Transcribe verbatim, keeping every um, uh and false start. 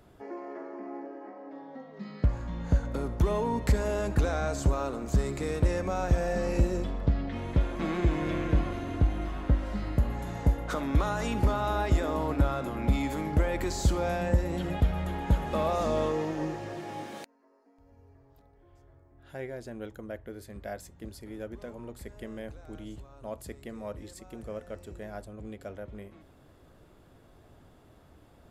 A broken glass while I'm thinking in my head. mm. I mind my own, I don't even break a sweat. Oh. Hi guys and welcome back to this entire Sikkim series. अभी तक हम लोग सिक्किम में पूरी north Sikkim और east Sikkim cover कर चुके हैं। आज हम लोग निकल रहे हैं अपनी